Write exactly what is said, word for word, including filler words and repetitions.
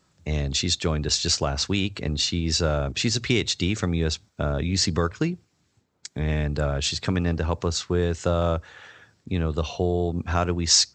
and she's joined us just last week. And she's uh, she's a P H D from U S uh, U C Berkeley, and uh, she's coming in to help us with uh, you know the whole how do we